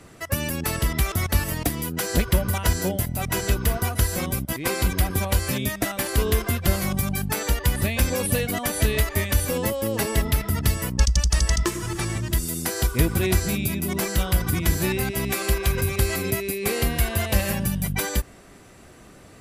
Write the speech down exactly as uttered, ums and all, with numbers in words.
Vem tomar conta do meu coração, ele está sozinho na solidão. Sem você não sei quem sou. Eu prefiro não viver.